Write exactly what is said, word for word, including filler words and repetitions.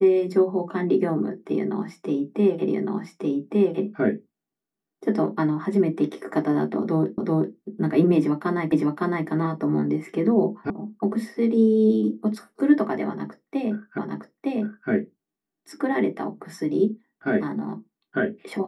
で情報管理業務っていうのをしていて、っていうのをしていて、はい。ちょっとあの、初めて聞く方だと、どう、どう、なんかイメージわかんない、イメージわかんないかなと思うんですけど、お薬を作るとかではなくて、はなくて、はい。作られたお薬、はい。あの、はい。処